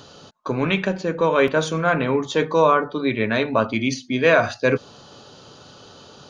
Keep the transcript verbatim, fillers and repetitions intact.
Komunikatzeko gaitasuna neurtzeko hartu diren hainbat irizpide aztertuko ditugu.